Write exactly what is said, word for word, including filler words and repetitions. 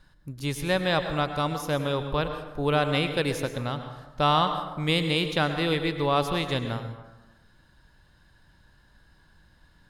जिसलै में अपना कम्म समें उप्पर पूरा नेईं करी सकनां तां में नेईं चांह्दे होई बी दुआस होई जन्नां।